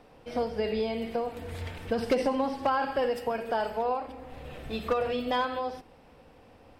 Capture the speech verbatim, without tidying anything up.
de viento, los que somos parte de Puerto Arbor y coordinamos